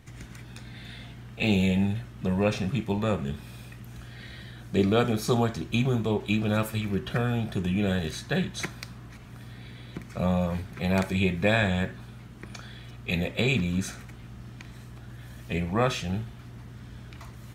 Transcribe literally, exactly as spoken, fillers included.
And the Russian people loved him. They loved him so much that even though, even after he returned to the United States, um, and after he had died in the eighties, a Russian